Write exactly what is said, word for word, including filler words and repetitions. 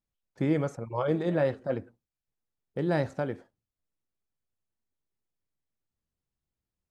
في ايه مثلا؟ ما هو ايه اللي إيه اللي هيختلف؟ ايه اللي هيختلف؟